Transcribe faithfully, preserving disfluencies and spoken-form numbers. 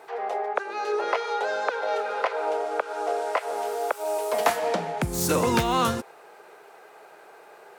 So long.